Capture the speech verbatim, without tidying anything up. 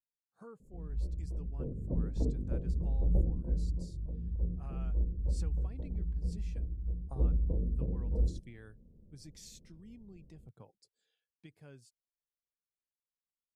Her forest is the one forest, and that is all forests. Uh, so finding your position on the world of Sphere was extremely difficult, because